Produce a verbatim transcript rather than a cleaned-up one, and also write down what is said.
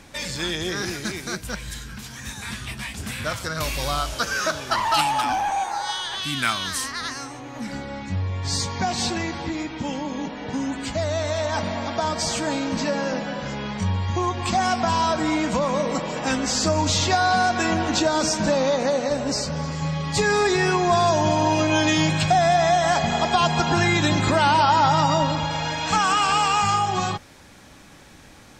That's gonna help a lot. He knows. Especially people who care about strangers, who care about evil and social injustice. Do you only care about the bleeding crowd?